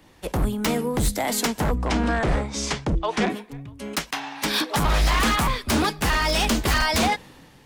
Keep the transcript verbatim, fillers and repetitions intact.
Hoy me gustas un poco más. Okay. Hola, ¿cómo tal?